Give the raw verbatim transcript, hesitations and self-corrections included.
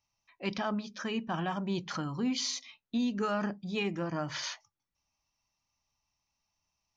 est arbitré par l'arbitre russe Igor Yegorov.